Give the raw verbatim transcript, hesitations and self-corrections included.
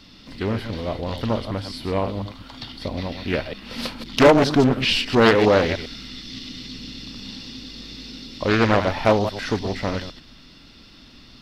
Do anything with that one. I think that's messes with that one. Is that one up? Yeah. John was going straight away. Or you're going to have a hell of trouble trying to